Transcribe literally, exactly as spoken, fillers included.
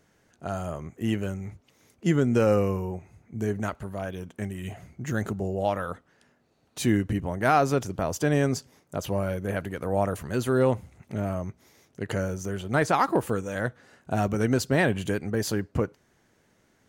um, even even though they've not provided any drinkable water to people in Gaza, to the Palestinians. That's why they have to get their water from Israel, um, because there's a nice aquifer there, uh, but they mismanaged it and basically put